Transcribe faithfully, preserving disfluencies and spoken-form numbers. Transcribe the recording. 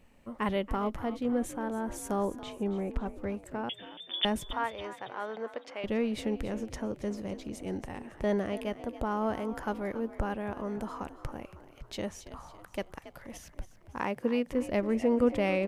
Added bao bhaji masala, salt, turmeric, paprika. Best part is that other than the potato, you shouldn't be able to tell if there's veggies in there. Then I get the bao and cover it with butter on the hot plate. It just, oh, get that crisp. I could eat this every single day.